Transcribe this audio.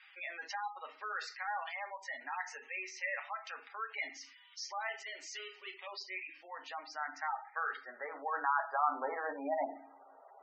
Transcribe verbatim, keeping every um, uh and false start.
In the top of the first, Kyle Hamilton knocks a base hit. Hunter Perkins slides in safely. Post eighty-four jumps on top first, and they were not done later in the inning.